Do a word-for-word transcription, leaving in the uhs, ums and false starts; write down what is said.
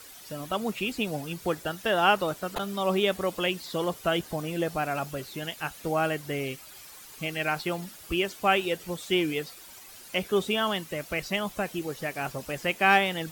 Se nota muchísimo. Importante dato, esta tecnología de ProPlay solo está disponible para las versiones actuales de generación P S cinco y Xbox Series. Exclusivamente, P C no está aquí por si acaso. P C cae en el